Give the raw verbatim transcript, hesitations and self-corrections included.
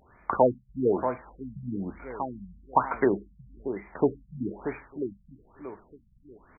Croeso. Croeso. Croeso.